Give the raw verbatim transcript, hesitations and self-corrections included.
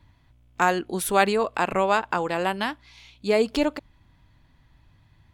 al usuario arroba auralana y ahí quiero que